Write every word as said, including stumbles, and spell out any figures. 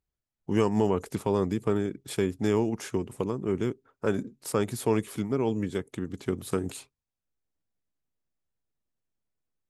uyanma vakti falan deyip hani şey Neo uçuyordu falan öyle hani sanki sonraki filmler olmayacak gibi bitiyordu sanki.